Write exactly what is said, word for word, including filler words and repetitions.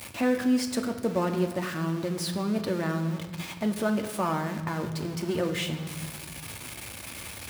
Heracles took up the body of the hound and swung it around and flung it far out into the ocean.